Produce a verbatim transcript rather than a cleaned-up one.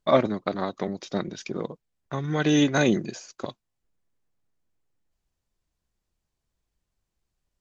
あるのかなと思ってたんですけど、あんまりないんですか？